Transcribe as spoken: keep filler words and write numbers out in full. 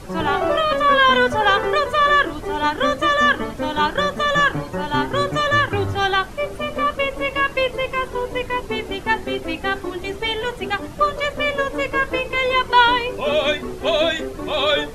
Rucola, rucola, rucola, rucola, rucola, rucola, rucola, rucola, rucola, rucola, rucola. Pizzica, pizzica, pizzica, stuzzica, pizzica, pizzica, pungi, spilluzzica, pungi, spilluzzica, finché gli abbai. Oi, oi, oi.